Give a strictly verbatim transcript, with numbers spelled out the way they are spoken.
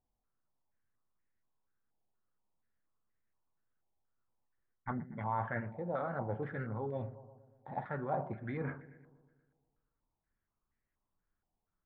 عم- ما هو عشان كده انا بشوف ان هو اخد وقت كبير.